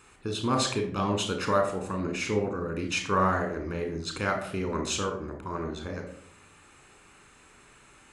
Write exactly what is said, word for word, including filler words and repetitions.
His musket bounced a trifle from his shoulder at each stride and made his cap feel uncertain upon his head.